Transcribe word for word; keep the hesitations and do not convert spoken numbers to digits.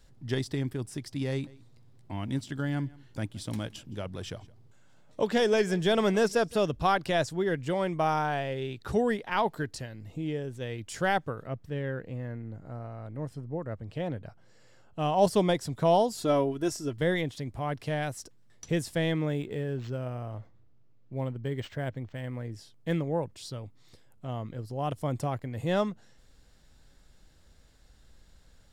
J Stanfield sixty-eight on Instagram. Thank you so much. God bless y'all. Okay, ladies and gentlemen, this episode of the podcast, we are joined by Corey Alkerton. He is a trapper up there in uh, north of the border, up in Canada. Uh, also makes some calls, so this is a very interesting podcast. His family is uh, one of the biggest trapping families in the world, so um, it was a lot of fun talking to him.